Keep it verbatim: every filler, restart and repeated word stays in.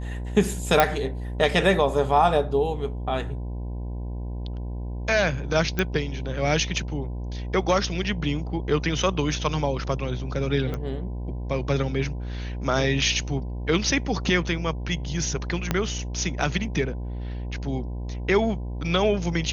Será que é aquele negócio? É vale a dor, meu pai? É, eu acho que depende, né? Eu acho que, tipo, eu gosto muito de brinco. Eu tenho só dois, só normal, os padrões, um cada orelha, né? Uhum. O, o padrão mesmo. Mas, tipo, eu não sei por que eu tenho uma preguiça. Porque um dos meus, sim, a vida inteira. Tipo, eu não vou mentir.